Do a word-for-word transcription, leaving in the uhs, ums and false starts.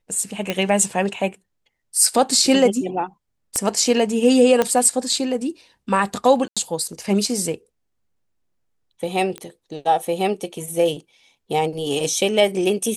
بس في حاجه غريبه، عايزه افهمك حاجه. صفات الشله قولي لي دي بقى. صفات الشله دي هي هي نفسها صفات الشله دي، مع تقارب الاشخاص، ما تفهميش ازاي. فهمتك، لا فهمتك ازاي. يعني الشله اللي انت